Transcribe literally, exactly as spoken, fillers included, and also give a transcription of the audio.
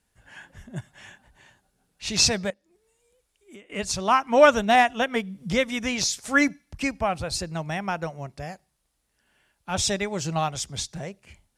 She said, but it's a lot more than that. Let me give you these free coupons. I said, no, ma'am, I don't want that. I said, it was an honest mistake.